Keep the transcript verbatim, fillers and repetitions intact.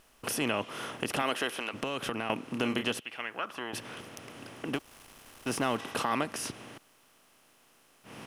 you know, these comic strips in the books, or now them be just becoming web series. Do this now comics?